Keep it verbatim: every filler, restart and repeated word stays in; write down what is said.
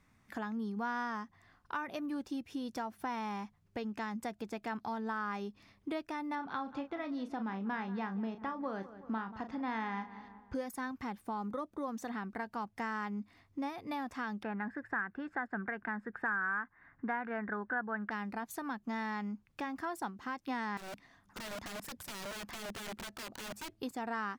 ครั้งนี้ว่า อาร์ เอ็ม ยู ที พี Job Fair เป็นการจัดกิจกรรมออนไลน์โดยการนำเอาเทคโนโลยีสมัยใหม่อย่าง Metaverse มาพัฒนาเพื่อสร้างแพลตฟอร์มรวบรวมสถานประกอบการแนะแนวทางแก่นักศึกษาที่จะสำเร็จการศึกษาได้เรียนรู้กระบวนการรับสมัครงานการเข้าสัมภาษณ์งานรวมทั้งศึกษาแนวทางการประกอบอาชีพอิสระ